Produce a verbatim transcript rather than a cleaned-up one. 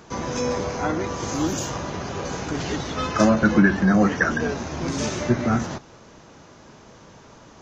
Galata Kulesi'ne hoş geldiniz. Lütfen.